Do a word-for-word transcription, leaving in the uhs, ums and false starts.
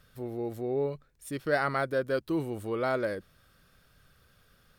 vovovowo si ƒe amadede to vovo la le